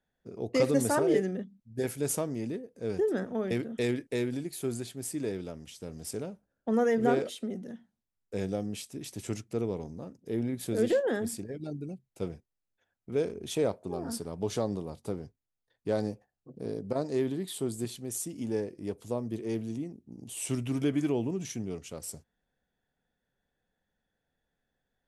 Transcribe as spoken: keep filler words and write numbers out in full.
O kadın Defne mesela Samyeli mi? Defne Samyeli, Değil evet, mi? ev, Oydu. ev- evlilik sözleşmesiyle evlenmişler mesela Onlar ve evlenmiş miydi? evlenmişti, işte çocukları var ondan, evlilik Öyle mi? sözleşmesiyle evlendiler tabii ve şey yaptılar, Ha. mesela boşandılar tabii. Yani e, ben evlilik sözleşmesi ile yapılan bir evliliğin sürdürülebilir olduğunu düşünmüyorum şahsen.